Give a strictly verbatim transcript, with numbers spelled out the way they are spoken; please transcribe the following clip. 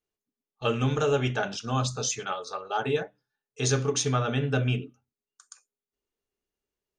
El nombre d'habitants no estacionals en l'àrea és aproximadament de mil.